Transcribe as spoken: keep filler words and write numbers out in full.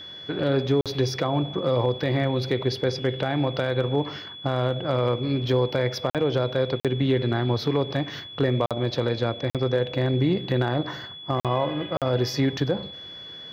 जो डिस्काउंट होते हैं उसके कोई स्पेसिफिक टाइम होता है, अगर वो जो होता है एक्सपायर हो जाता है तो फिर भी ये डिनाई मौसूल होते हैं, क्लेम बाद में चले जाते हैं। तो that can be denial received to the